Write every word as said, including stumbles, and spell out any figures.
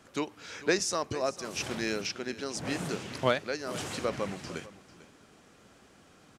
Là il s'est un peu raté, hein. je, connais, je connais bien ce build. Ouais. Là il y a un truc qui va pas mon poulet.